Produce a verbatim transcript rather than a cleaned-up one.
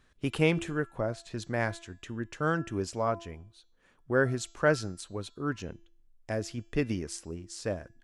he came to request his master to return to his lodgings, where his presence was urgent, as he piteously said.